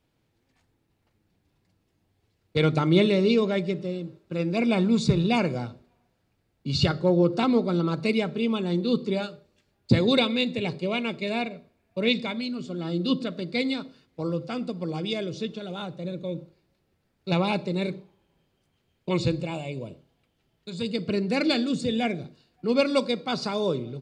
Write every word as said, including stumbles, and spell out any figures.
Pero también le digo que hay que prender las luces largas. Y si acogotamos con la materia prima en la industria, seguramente las que van a quedar por el camino son las industrias pequeñas, por lo tanto, por la vía de los hechos la vas a tener, con, la vas a tener concentrada igual. Entonces hay que prender las luces largas, no ver lo que pasa hoy.